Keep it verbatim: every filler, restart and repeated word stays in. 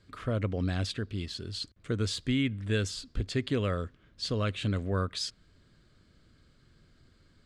incredible masterpieces. For the speed this particular selection of works